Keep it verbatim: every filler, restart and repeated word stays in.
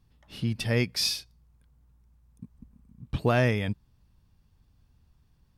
he takes play and